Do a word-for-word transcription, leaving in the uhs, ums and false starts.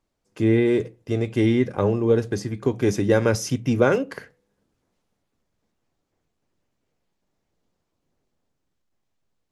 que tiene que ir a un lugar específico que se llama Citibank.